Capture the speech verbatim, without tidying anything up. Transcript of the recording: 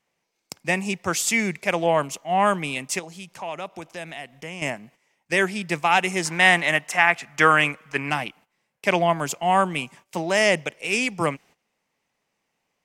Then he pursued Chedorlaomer's army until he caught up with them at Dan. There he divided his men and attacked during the night. Chedorlaomer's army fled, but Abram